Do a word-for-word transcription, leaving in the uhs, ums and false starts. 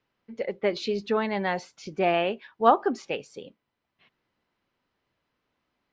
that she's joining us today. Welcome, Stacy.